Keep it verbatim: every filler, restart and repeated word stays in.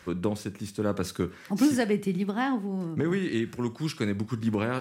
dans cette liste-là parce que... En plus, si... vous avez été libraire, vous... Mais oui, et pour le coup, je connais beaucoup de libraires.